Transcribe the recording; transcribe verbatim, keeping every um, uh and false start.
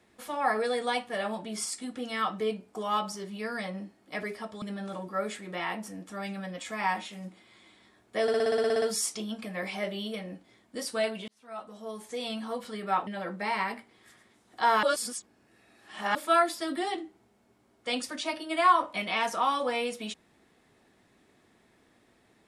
Far, I really like that I won't be scooping out big globs of urine every couple of them in little grocery bags and throwing them in the trash, and those stink and they're heavy, and this way we just throw out the whole thing, hopefully about another bag. Uh, so far so good. Thanks for checking it out, and as always, be sure